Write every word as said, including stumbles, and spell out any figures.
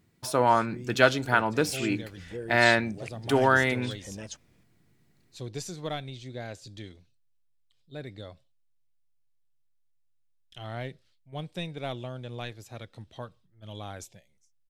also on the judging panel this week, and during. So this is what I need you guys to do. Let it go. All right. One thing that I learned in life is how to compartmentalize things.